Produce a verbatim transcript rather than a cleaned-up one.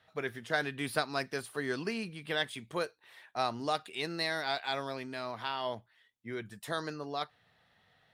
But if you're trying to do something like this for your league, you can actually put um, luck in there. I, I don't really know how you would determine the luck